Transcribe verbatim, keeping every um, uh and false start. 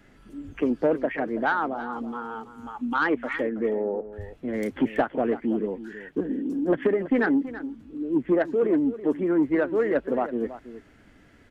che in porta ci arrivava, ma, ma mai facendo eh, chissà quale tiro. La Fiorentina i tiratori, un pochino di tiratori li ha trovati